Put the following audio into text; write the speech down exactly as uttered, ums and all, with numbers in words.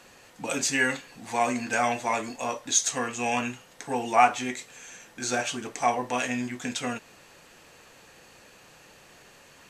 buttons here, volume down, volume up. This turns on Pro Logic. This is actually the power button. You can turn